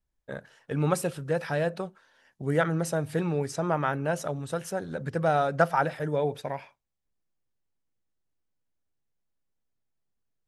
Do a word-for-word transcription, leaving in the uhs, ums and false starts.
الممثل في بداية حياته ويعمل مثلا فيلم ويسمع مع الناس او مسلسل، لا، بتبقى دفعة عليه حلوة قوي بصراحة.